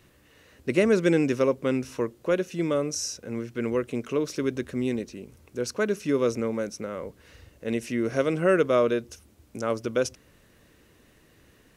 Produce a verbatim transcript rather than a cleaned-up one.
The game has been in development for quite a few months, and we've been working closely with the community. There's quite a few of us nomads now, and if you haven't heard about it, now's the best